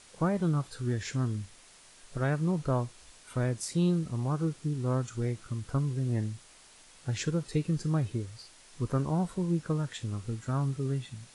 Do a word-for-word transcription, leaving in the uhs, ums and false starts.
quite enough to reassure me, but I have no doubt if I had seen a moderately large wave come tumbling in, I should have taken to my heels, with an awful recollection of her drowned relations.